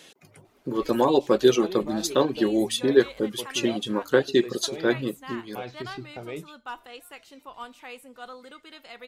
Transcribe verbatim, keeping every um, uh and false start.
Гватемала поддерживает Афганистан в его усилиях по обеспечению демократии, процветания и мира.